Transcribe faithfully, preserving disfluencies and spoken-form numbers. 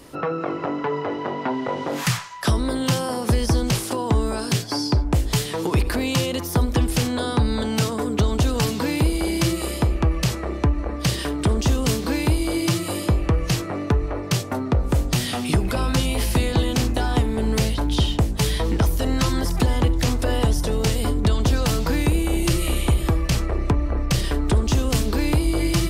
Common love isn't for us. We created something phenomenal. Don't you agree? Don't you agree? You got me feeling diamond rich. Nothing on this planet compares to it. Don't you agree? Don't you agree?